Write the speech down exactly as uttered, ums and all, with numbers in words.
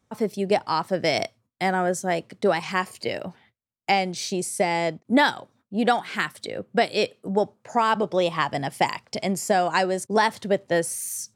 if you get off of it. And I was like, do I have to? And she said, no, you don't have to, but it will probably have an effect. And so I was left with this